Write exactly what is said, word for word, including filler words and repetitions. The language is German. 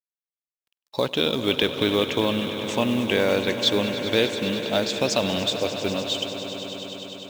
Heute wird der Pulverturm von der Sektion Welfen als Versammlungsort benutzt.